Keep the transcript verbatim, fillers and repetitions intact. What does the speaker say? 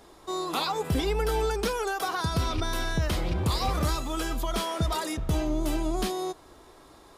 ਆਓ ਫੀਮ ਨੂੰ ਲੰਘਣ ਬਹਾਲਾ ਮੈਂ ਔਰ ਰੱਬ ਨੂੰ ਫੜਾਉਣ ਵਾਲੀ ਤੂੰ